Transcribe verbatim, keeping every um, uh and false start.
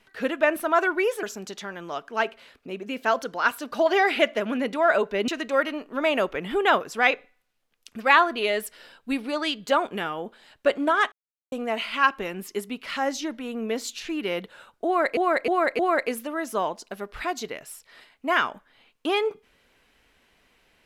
Could have been some other reason to turn and look. Like maybe they felt a blast of cold air hit them when the door opened. Sure, the door didn't remain open. Who knows, right? The reality is we really don't know, but not everything that happens is because you're being mistreated or, or, or, or is the result of a prejudice. Now, in